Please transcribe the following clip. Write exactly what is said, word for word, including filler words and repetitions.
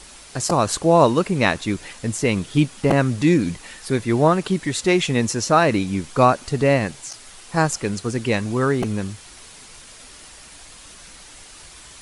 I saw a squaw looking at you and saying, "Heap damn dude," so if you want to keep your station in society, you've got to dance. Haskins was again worrying them.